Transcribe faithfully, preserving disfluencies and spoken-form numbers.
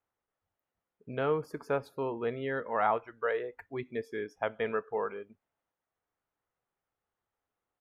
No successful linear or algebraic weaknesses have been reported.